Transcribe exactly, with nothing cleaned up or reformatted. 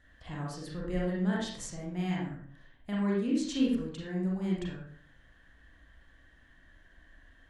Houses were built in much the same manner, and were used chiefly during the winter.